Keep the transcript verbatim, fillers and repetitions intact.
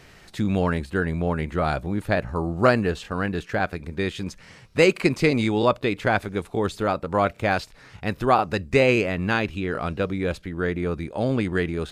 two mornings during morning drive, and we've had horrendous, horrendous traffic conditions. They continue. We'll update traffic, of course, throughout the broadcast and throughout the day and night here on W S B Radio, the only radio